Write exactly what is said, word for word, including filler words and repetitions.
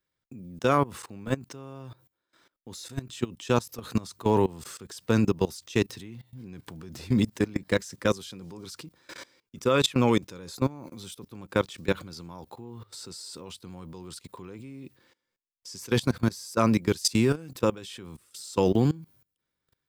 Да, в момента, освен че участвах наскоро в Expendables четири, Непобедимите, или как се казваше на български. И това беше много интересно, защото макар че бяхме за малко с още мои български колеги, се срещнахме с Анди Гарсия, това беше в Солун.